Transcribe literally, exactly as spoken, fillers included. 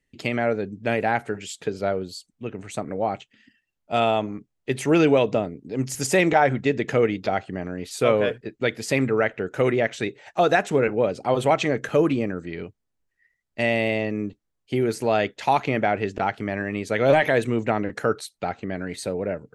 came out of the night after just because I was looking for something to watch. Um, it's really well done. It's the same guy who did the Cody documentary. So okay. it, like the same director, Cody actually, oh, that's what it was. I was watching a Cody interview and he was like talking about his documentary and he's like, oh, that guy's moved on to Kurt's documentary. So whatever.